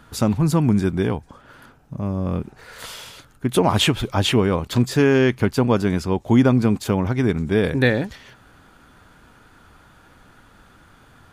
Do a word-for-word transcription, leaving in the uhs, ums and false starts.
산 혼선 문제인데요. 어, 좀 아쉬워, 아쉬워요. 정책 결정 과정에서 고위당 정청을 하게 되는데 네.